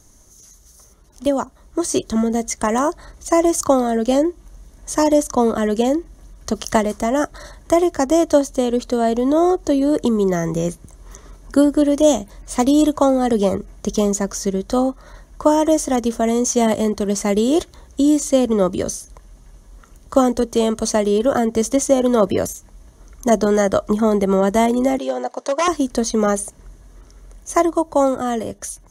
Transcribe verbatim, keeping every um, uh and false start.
では、もし友達から사레스 con alguien、사레스 con alguienと聞かれたら、誰かデートしている人はいるのという意味なんです。Google でsalir con alguienって検索すると、¿Cuál es la diferencia entre salir y ser novios? ¿Cuánto tiempo salir antes de ser novios? などなど日本でも話題になるようなことがヒットします。Salgo con Alex